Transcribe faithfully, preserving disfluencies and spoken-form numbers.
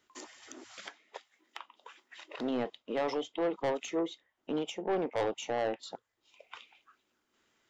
Нет, я уже столько учусь, и ничего не получается.